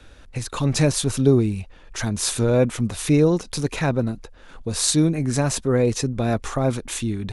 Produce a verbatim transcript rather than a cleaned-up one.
His contest with Louis, transferred from the field to the cabinet, was soon exasperated by a private feud.